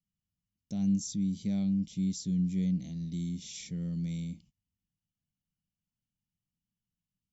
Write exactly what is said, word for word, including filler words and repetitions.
Tan Swie Hian, Chee Soon Juan, and Lee Shermay.